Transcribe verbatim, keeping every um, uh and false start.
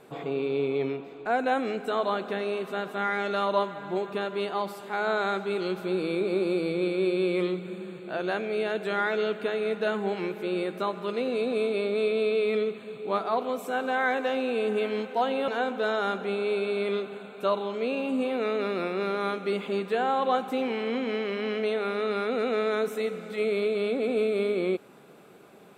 ألم تر كيف فعل ربك بأصحاب الفيل ألم يجعل كيدهم في تضليل وأرسل عليهم طيرا أبابيل ترميهم بحجارة من سجيل